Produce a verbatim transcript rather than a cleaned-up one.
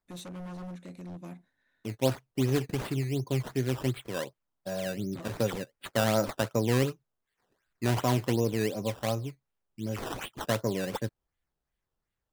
Eu sabia mais ou menos o que é que é de levar. Eu posso dizer que eu fiz inconcebível em Portugal. Uh, ou seja, está, está calor, não está um calor abafado, mas está calor.